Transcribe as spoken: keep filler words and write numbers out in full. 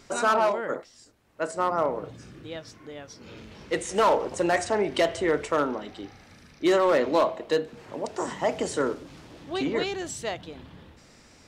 That's not how it works. That's not how it works. Yes, yes. It's no. It's the next time you get to your turn, Mikey. Either way, look. It did. What the heck is her? Wait, gear? wait a second.